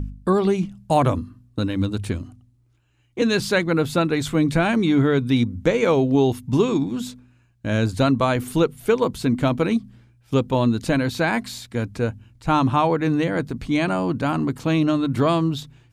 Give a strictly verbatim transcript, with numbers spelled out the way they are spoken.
Early Autumn, the name of the tune. In this segment of Sunday Swing Time, you heard the Beowulf Blues, as done by Flip Phillips and Company. Flip on the tenor sax, got uh, Tom Howard in there at the piano, Don McLean on the drums,